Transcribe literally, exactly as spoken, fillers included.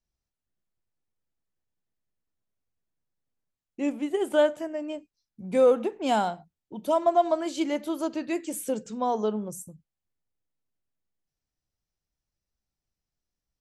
Ya bir de zaten hani gördüm ya, utanmadan bana jileti uzatıyor, diyor ki sırtıma alır mısın?